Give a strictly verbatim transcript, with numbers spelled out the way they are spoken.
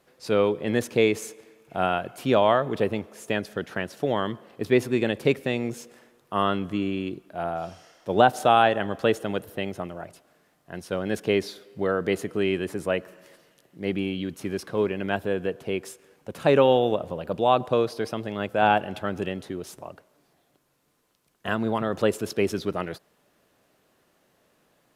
So in this case, uh, T R, which I think stands for transform, is basically going to take things on the, uh, the left side and replace them with the things on the right. And so in this case, where basically this is like, maybe you would see this code in a method that takes the title of like a blog post or something like that and turns it into a slug. And we want to replace the spaces with underscores.